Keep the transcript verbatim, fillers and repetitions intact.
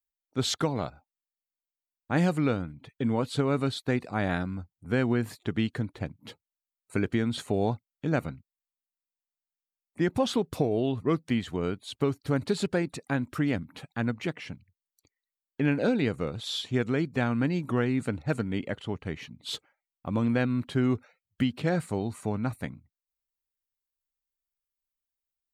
The Scholar. I have learned, in whatsoever state I am, therewith to be content. Philippians four eleven. The Apostle Paul wrote these words both to anticipate and preempt an objection. In an earlier verse he had laid down many grave and heavenly exhortations, among them to be careful for nothing.